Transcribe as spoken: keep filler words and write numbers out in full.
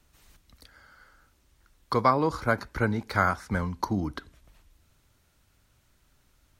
Gofalwch rhag prynu cath mewn cwd.